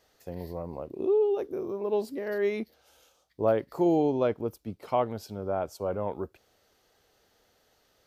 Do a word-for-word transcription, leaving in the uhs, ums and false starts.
things where I'm like, ooh, like this is a little scary. Like, cool, like let's be cognizant of that so I don't repeat